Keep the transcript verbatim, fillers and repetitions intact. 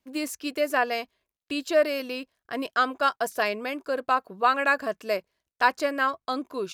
दीस कितें जालें टिचर येयली आनी आमकां असायनमेंट करपाक वांगडा घातले ताचें नांव अंकूश